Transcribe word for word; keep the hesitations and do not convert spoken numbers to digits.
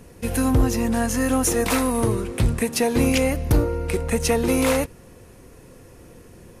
तू मुझे नजरों से दूर किथे चलिए तू किथे चलिए।